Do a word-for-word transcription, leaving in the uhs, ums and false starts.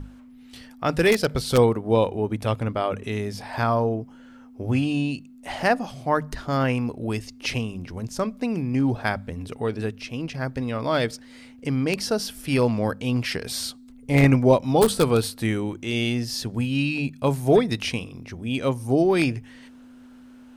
On today's episode, what we'll be talking about is how we have a hard time with change. When something new happens or there's a change happening in our lives, it makes us feel more anxious. And what most of us do is we avoid the change. We avoid